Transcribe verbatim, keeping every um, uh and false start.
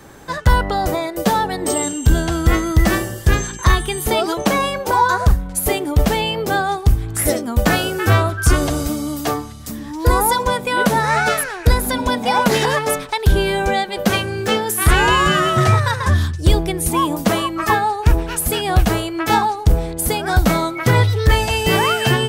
Purple and orange and blue. I can sing a rainbow, sing a rainbow, sing a rainbow too. Listen with your eyes, listen with your ears, and hear everything you see. You can see a rainbow, see a rainbow, sing along with me.